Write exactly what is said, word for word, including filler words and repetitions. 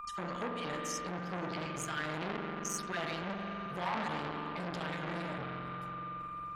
from opiates include anxiety, sweating, vomiting, and diarrhea.